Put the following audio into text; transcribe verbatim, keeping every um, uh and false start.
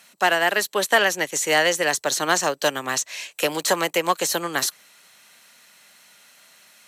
para dar respuesta a las necesidades de las personas autónomas, que mucho me temo que son unas